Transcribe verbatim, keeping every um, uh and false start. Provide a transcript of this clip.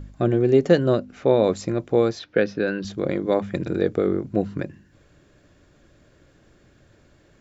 On a related note, four of Singapore's presidents were involved in the Labour Movement.